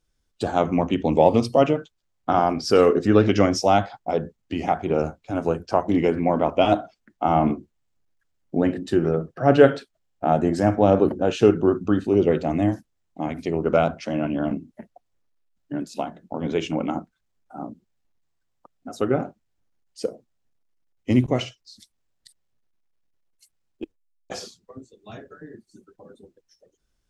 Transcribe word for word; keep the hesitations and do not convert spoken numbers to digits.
to have more people involved in this project. Um, so if you'd like to join Slack, I'd be happy to kind of like talk with you guys more about that. Um, link to the project. Uh, the example I, looked, I showed br briefly is right down there. Uh, you can take a look at that, train on your own, your own Slack organization and whatnot. Um, that's what I got. So, any questions? Yes. What is the library or is it the parcel?